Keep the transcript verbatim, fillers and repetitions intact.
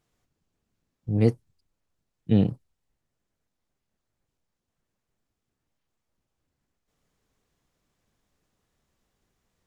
め、うん。